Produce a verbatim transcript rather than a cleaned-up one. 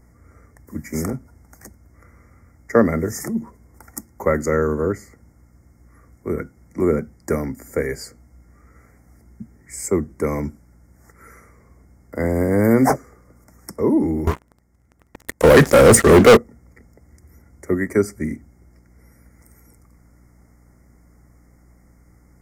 Poochyena, Charmander, ooh, Quagsire reverse. Look at that, look at that dumb face. So dumb. And, oh, I like that, that's really dope. Togekiss V.